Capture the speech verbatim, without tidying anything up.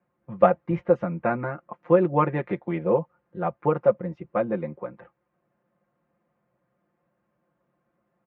Batista Santana fue el guardia que cuidó la puerta principal del encuentro.